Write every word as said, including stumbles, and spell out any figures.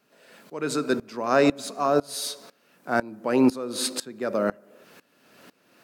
What is it that drives us and binds us together?